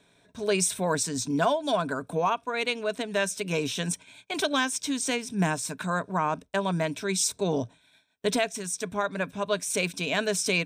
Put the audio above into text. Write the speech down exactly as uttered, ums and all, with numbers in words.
Police forces no longer cooperating with investigations into last Tuesday's massacre at Robb Elementary School. The Texas Department of Public Safety and the state